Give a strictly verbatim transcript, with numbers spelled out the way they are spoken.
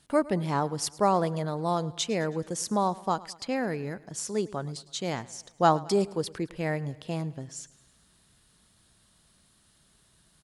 Torpenhow was sprawling in a long chair with a small fox terrier asleep on his chest, while Dick was preparing a canvas.